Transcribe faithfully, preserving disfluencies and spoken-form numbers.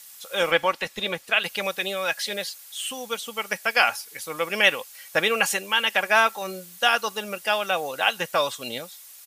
reportes trimestrales que hemos tenido de acciones súper, súper destacadas. Eso es lo primero. También una semana cargada con datos del mercado laboral de Estados Unidos.